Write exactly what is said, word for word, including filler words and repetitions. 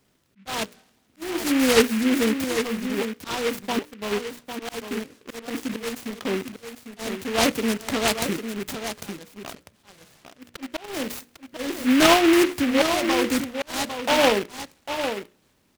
But he was given to are responsible for writing configuration code and to writing it correctly. correctly. Components, there is no need to worry about it at all.